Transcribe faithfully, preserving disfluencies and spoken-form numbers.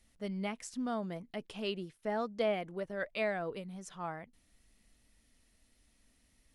The next moment, Akkadi fell dead with her arrow in his heart.